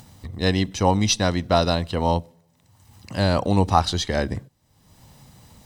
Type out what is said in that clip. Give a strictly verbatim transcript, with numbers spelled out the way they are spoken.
یعنی شما میشنوید بعدن که ما اونو پخشش کردیم.